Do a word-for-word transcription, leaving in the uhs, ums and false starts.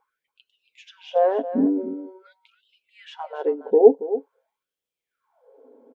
Jeszcze miesza na rynku.